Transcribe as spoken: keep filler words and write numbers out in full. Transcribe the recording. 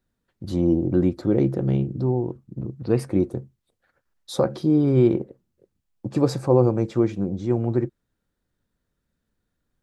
de leitura e também do, do- da escrita. Só que o que você falou realmente hoje em dia, o mundo ele